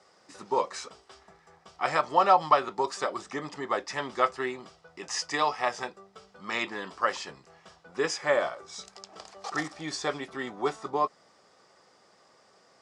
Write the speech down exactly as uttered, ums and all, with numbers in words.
The Books. I have one album by The Books that was given to me by Tim Guthrie. It still hasn't made an impression. This has Prefuse seventy-three with the book.